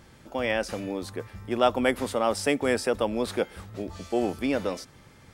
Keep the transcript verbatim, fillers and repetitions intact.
Conhece a música. E lá como é que funcionava? Sem conhecer a tua música, o, o povo vinha dançar?